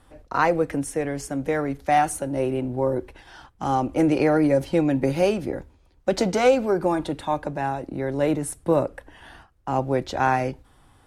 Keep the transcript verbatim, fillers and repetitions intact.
I would consider some very fascinating work um, in the area of human behavior. But today we're going to talk about your latest book, uh, which I